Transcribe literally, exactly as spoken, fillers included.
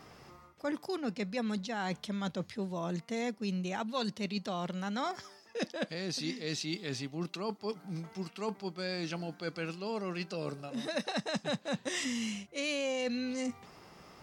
Qualcuno che abbiamo già chiamato più volte, quindi a volte ritornano. Eh sì, eh sì, eh sì, purtroppo, purtroppo per, diciamo, per, per loro ritornano. E